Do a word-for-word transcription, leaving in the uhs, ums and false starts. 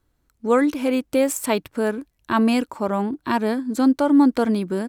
world heritage साइटफोर Amer खरं आरो जन्तर मन्तरनिबो